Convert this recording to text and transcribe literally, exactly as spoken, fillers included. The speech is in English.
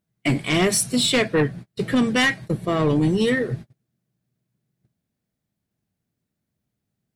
and asked the shepherd to come back the following year.